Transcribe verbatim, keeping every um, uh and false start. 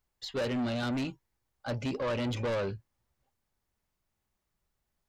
were in Miami at the Orange Bowl.